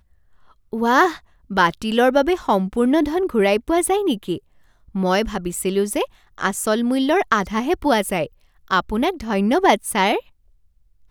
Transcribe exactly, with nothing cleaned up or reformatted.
ৱাহ! বাতিলৰ বাবে সম্পূৰ্ণ ধন ঘূৰাই পোৱা যায় নেকি? মই ভাবিছিলো যে আচল মূল্যৰ আধাহে পোৱা যায়। আপোনাক ধন্যবাদ ছাৰ।